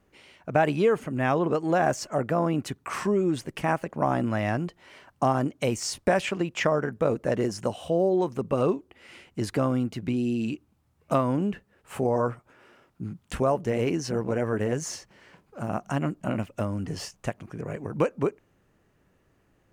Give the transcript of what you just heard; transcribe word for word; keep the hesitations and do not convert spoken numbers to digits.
about a year from now, a little bit less, are going to cruise the Catholic Rhineland on a specially chartered boat. That is, the whole of the boat is going to be owned for twelve days or whatever it is. Uh, I don't I don't know if owned is technically the right word, but but